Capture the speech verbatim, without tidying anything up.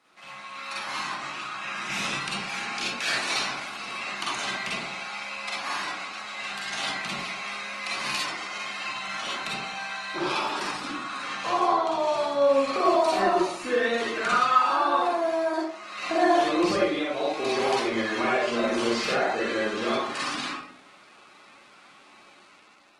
Distracted there, John.